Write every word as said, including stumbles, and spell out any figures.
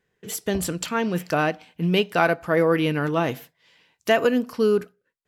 spend some time with God and make God a priority in our life. That would include